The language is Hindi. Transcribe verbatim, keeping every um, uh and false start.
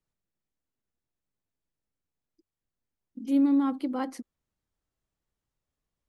जी मैम, आपकी बात